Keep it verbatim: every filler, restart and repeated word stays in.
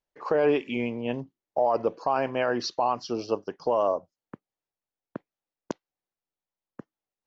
The credit union are the primary sponsors of the club.